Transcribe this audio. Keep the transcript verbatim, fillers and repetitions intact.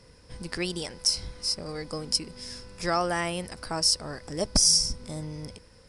the gradient. So we're going to draw a line across our ellipse, and